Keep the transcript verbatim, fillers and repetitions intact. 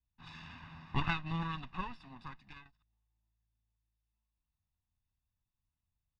We'll have more on the post, and we'll talk to you guys.